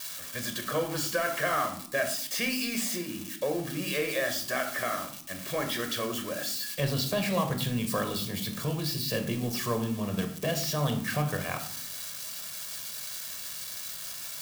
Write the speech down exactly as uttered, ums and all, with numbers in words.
Visit tecovas dot com. That's T E C O V A S dot com. And point your toes west. As a special opportunity for our listeners, Tecovas has said they will throw in one of their best-selling trucker apps.